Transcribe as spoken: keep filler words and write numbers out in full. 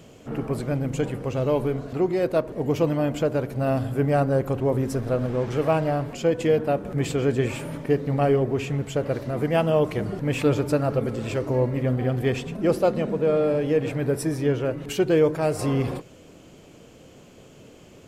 Tu pod względem przeciwpożarowym. Drugi etap, ogłoszony mamy przetarg na wymianę kotłowni centralnego ogrzewania. Trzeci etap, myślę, że gdzieś w kwietniu, maju ogłosimy przetarg na wymianę okien. Myślę, że cena to będzie gdzieś około milion, milion dwieście. I ostatnio podjęliśmy decyzję, że przy tej okazji